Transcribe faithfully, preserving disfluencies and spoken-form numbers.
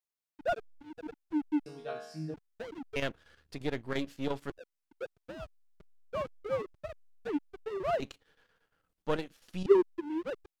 We got to see them camp to get a great feel for them. Like, but it feels